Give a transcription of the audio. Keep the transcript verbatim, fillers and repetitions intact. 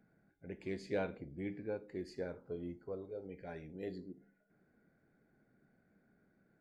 అంటే కేసీఆర్కి బీట్గా, కేసీఆర్తో ఈక్వల్గా మీకు ఆ ఇమేజ్